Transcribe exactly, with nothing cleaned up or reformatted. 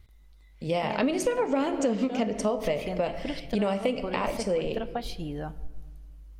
Yeah, I mean, it's a bit of a random kind of topic, but, you know, I think actually